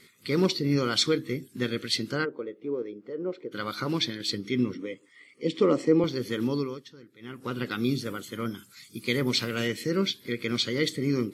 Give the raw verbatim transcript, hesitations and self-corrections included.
que hemos tenido la suerte de representar al colectivo de internos que trabajamos en el Sentir-nos bé. Esto lo hacemos desde el módulo ocho del Penal Quatre Camins de Barcelona y queremos agradeceros el que nos hayáis tenido en